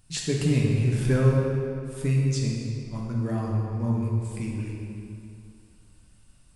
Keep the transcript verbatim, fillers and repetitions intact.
The king, he fell fainting on the ground, moaning feebly.